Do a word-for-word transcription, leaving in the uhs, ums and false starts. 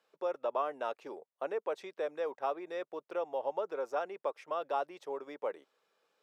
પર દબાણ નાખ્યું અને પછી તેમને ઉઠાવીને પુત્ર મોહમ્મદ રઝાની પક્ષમાં ગાદી છોડવી પડી.